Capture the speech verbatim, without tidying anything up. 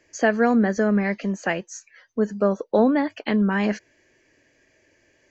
Several Mesoamerican sites with both Olmec and Maya